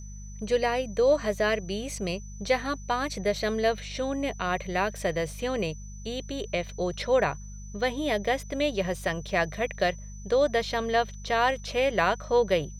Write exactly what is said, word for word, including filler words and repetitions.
जुलाई दो हजार बीस में जहां पाँच दशमलव शून्य आठ लाख सदस्यों ने ई पी एफ ओ छोड़ा, वहीं अगस्त में यह संख्या घटकर दो दशमलव चार छह लाख हो गई।